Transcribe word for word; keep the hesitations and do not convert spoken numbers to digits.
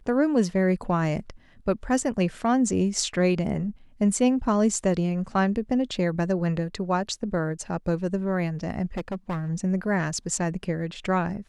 The room was very quiet, but presently Phronsie strayed in, and seeing Polly studying, climbed up in a chair by the window to watch the birds hop over the veranda and pick up worms in the grass beside the carriage drive.